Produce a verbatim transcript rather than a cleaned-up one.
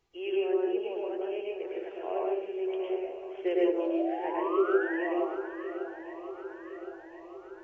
ایرانی به عنوان یک افتخار می‌بینه که سومین خرید دنیا